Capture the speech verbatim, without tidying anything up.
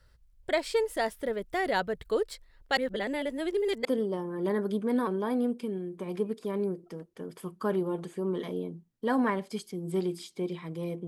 براشيان శాస్త్రవేత్త Robert Koch اللي انا بجيب منها اونلاين يمكن تعجبك يعني وت- وت- وتفكري برضه في يوم من الايام لو معرفتيش تنزلي تشتري حاجات